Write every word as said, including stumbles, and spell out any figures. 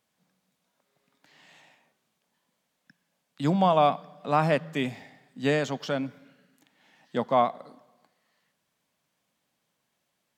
Jumala lähetti Jeesuksen, joka